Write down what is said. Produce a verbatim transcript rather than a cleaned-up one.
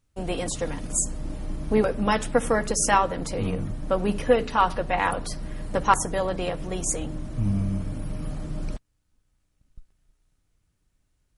the instruments. We would much prefer to sell them to you, but we could talk about the possibility of leasing.